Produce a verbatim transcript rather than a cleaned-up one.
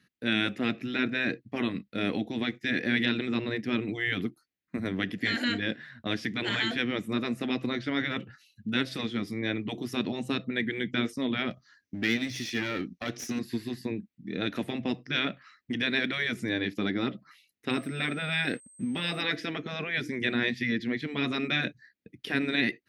Eee, tatillerde pardon, eee, okul vakti eve geldiğimiz andan itibaren uyuyorduk vakit Hı geçsin hı. diye. Açlıktan Hı dolayı bir şey hı. yapamıyorsun. Zaten sabahtan akşama kadar ders çalışıyorsun. Yani dokuz saat, on saat mi ne günlük dersin oluyor. Beynin şişiyor, açsın, susuzsun, eee, kafan patlıyor. Gider evde uyuyorsun yani iftara kadar. Tatillerde de bazen akşama kadar uyuyorsun gene aynı şeyi geçirmek için. Bazen de kendine